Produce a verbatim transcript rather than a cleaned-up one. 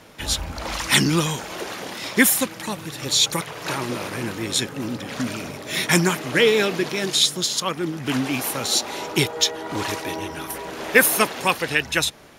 And lo, if the prophet had struck down our enemies at wounded knee, and not railed against the Sodom beneath us, it would have been enough. If the prophet had just